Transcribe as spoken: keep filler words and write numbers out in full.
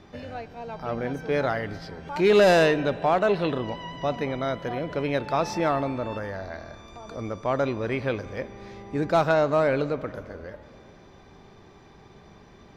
அப்படின்னு பேர் ஆயிடுச்சு. கீழே இந்த பாடல்கள் இருக்கும் பார்த்தீங்கன்னா தெரியும். கவிஞர் காசி ஆனந்தனுடைய அந்த பாடல் வரிகள் இது இதுக்காக தான் எழுதப்பட்டது.